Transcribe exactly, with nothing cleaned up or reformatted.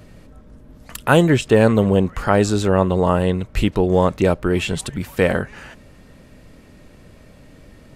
I understand that when prizes are on the line, people want the operations to be fair.